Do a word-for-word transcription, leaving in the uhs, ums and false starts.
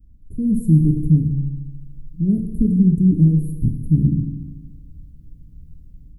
Close he would come. What could he do else but come?